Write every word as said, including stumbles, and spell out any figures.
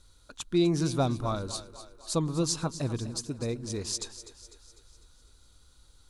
Such beings as vampires. Some of us have evidence that they exist.